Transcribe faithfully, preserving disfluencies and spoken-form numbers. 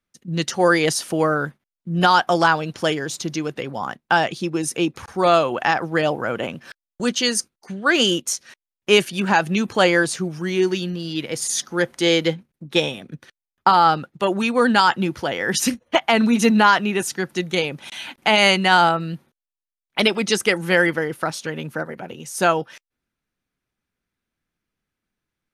notorious for not allowing players to do what they want. Uh, he was a pro at railroading, which is great if you have new players who really need a scripted game. Um, but we were not new players and we did not need a scripted game. And, um, and it would just get very, very frustrating for everybody. So